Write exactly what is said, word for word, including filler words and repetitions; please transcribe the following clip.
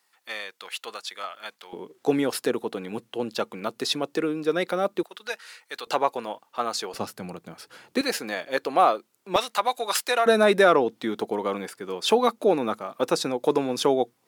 えー、と人たちが、えー、とゴミを捨てることに無頓着になってしまってるんじゃないかなということで、えー、とタバコの話をさせてもらってます。でですね、えーとまあ、まずタバコが捨てられないであろうっていうところがあるんですけど、小学校の中、私の子供の小学